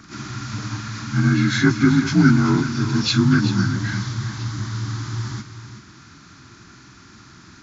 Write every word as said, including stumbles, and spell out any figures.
And as you shift in between those, it gets you many minutes.